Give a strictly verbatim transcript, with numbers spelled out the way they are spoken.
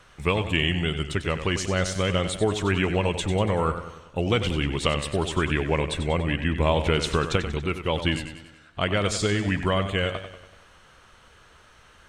Vel game that took place last night on Sports Radio one oh two point one, or allegedly was on Sports Radio one oh two point one. We do apologize for our technical difficulties. I gotta say, we broadcast...